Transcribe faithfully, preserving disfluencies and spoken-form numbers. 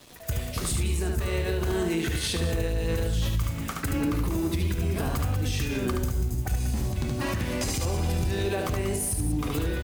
Je suis un pèlerin et je cherche de me conduire à des chemins. Les portes de la paix s'ouvrent